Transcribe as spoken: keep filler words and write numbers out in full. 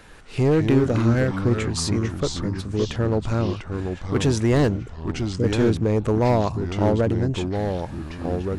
Here do the higher creatures see the footprints of the eternal power, which is the end, whereto is made the law already mentioned.